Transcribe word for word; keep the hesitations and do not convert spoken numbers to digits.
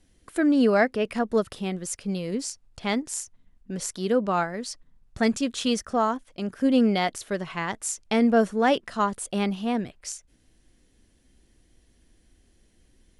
From New York, a couple of canvas canoes, tents, mosquito bars, plenty of cheesecloth, including nets for the hats, and both light cots and hammocks.